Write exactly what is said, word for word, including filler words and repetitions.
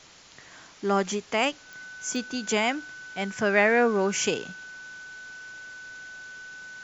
Logitech, Citigem and Ferrero Rocher